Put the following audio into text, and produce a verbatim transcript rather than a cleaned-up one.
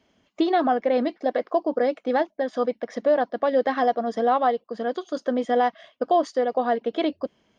Tiina Malgreem ütleb, et kogu projekti vältel soovitakse pöörata palju tähelepanu selle avalikkusele tutvustamisele ja koostööle kohalike kirikute